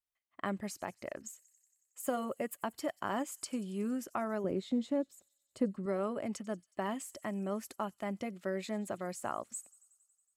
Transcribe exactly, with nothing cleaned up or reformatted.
and perspectives. So it's up to us to use our relationships to grow into the best and most authentic versions of ourselves.